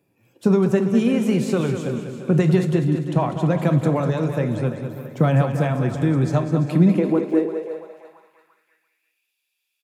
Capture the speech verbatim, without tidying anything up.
So there was an easy solution, but they just didn't talk. So that comes to one of the other things that try and help families do, is help them communicate what they,